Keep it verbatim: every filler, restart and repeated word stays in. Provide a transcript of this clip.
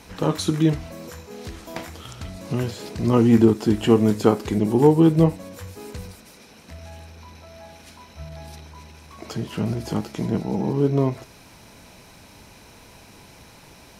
Так собі. Ось, на відео цієї чорної цятки не було видно. Цієї чорної цятки не було видно.